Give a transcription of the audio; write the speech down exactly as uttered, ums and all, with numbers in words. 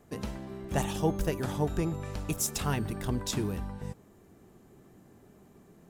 That hope that you're hoping, it's time to come to it.